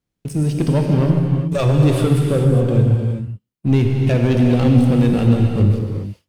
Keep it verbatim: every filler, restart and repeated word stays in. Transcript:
als sie sich getroffen haben? Warum die fünf bei ihm arbeiten? Nee, er will die Namen von den anderen fünf.